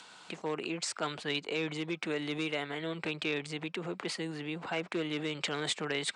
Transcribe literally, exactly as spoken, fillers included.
For it comes with eight G B, twelve G B RAM and one twenty-eight G B, two fifty-six G B, five twelve G B internal storage.